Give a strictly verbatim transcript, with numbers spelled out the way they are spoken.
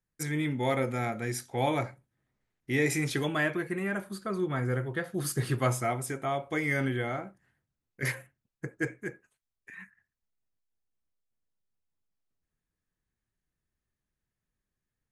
vindo embora da, da escola. E aí, assim, chegou uma época que nem era Fusca Azul, mas era qualquer Fusca que passava, você tava apanhando já.